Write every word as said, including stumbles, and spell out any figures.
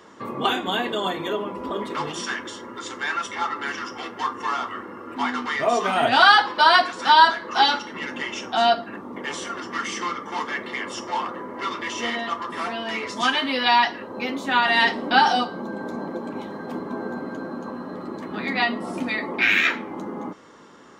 Why am I annoying? You're the one punching me. Six. The Savannah's countermeasures won't work forever. Find a way oh, God. Up, up, up, up, communications. Up. As soon as we're sure the Corvette can't squawk, we'll initiate an uppercut. Really want to do that. Getting shot at. Uh-oh. Oh, you're good. Come here.